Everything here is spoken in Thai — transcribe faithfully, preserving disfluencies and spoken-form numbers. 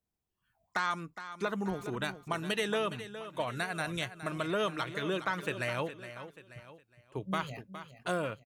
ตามรัฐธรรมนูญหกสิบน่ะมันไม่ได้เริ่มก่อนหน้านั้นไงมันมันเริ่มหลังจากเลือกตั้งเสร็จแล้วถูกป่ะเออ